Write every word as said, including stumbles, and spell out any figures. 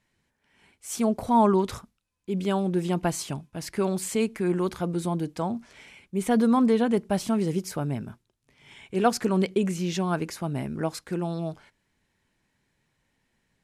Si on croit en l'autre, eh bien on devient patient, parce qu'on sait que l'autre a besoin de temps, mais ça demande déjà d'être patient vis-à-vis de soi-même. Et lorsque l'on est exigeant avec soi-même, lorsque l'on